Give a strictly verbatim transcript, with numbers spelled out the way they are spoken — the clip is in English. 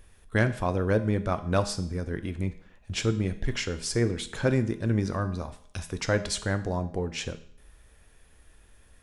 Grandfather read me about Nelson the other evening and showed me a picture of sailors cutting the enemy's arms off as they tried to scramble on board ship.